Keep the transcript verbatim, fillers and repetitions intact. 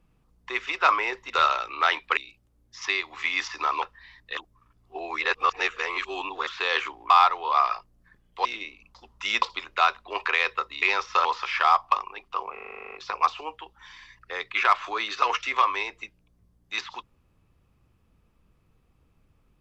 devidamente na empresa, ser o vice na nota, ou ou no Sérgio Baro, a pode discutir a possibilidade concreta de essa nossa chapa, né? Então, é, esse é um assunto é, que já foi exaustivamente discutido.